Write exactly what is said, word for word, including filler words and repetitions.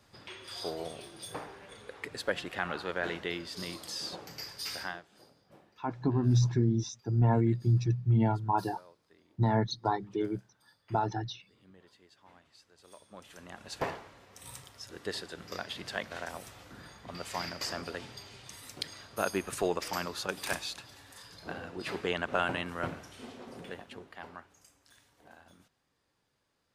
for especially cameras with L E Ds needs to have. Hardcover Mysteries, The Mary Pinchot Me Armada, narrated by David Baldacci. The humidity is high, so there's a lot of moisture in the atmosphere. So the Dissident will actually take that out on the final assembly. That'll be before the final soak test, uh, which will be in a burn-in room, the actual camera.